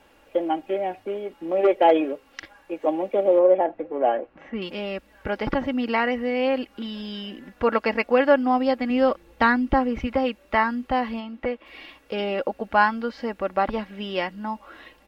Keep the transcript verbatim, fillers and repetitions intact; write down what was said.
se mantiene así muy decaído y con muchos dolores articulares. Sí, eh, protestas similares de él, y por lo que recuerdo no había tenido tantas visitas y tanta gente eh, ocupándose por varias vías, ¿no?